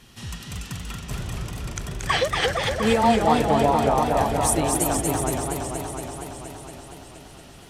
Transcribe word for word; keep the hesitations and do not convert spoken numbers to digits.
We all want to walk, seeing something like that.